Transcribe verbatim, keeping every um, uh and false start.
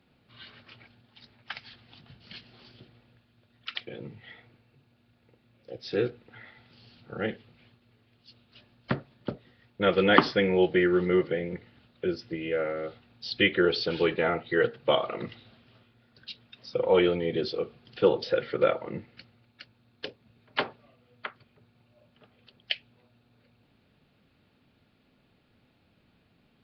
And that's it. All right. Now the next thing we'll be removing is the uh, speaker assembly down here at the bottom. So all you'll need is a Phillips head for that one.